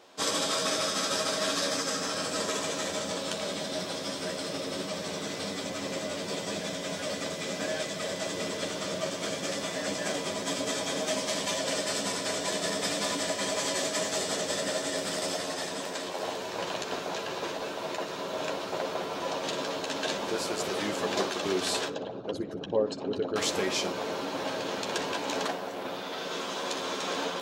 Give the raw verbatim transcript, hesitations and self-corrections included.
This is the view from our caboose as we depart Whittaker Station.